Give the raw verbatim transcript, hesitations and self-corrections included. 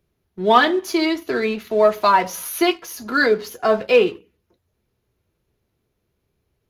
One, two, three, four, five, six groups of eight.